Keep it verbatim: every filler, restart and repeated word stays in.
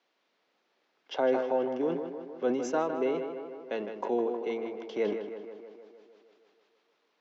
Chai Hon Yoon, Vanessa Mae, and Koh Eng Kian.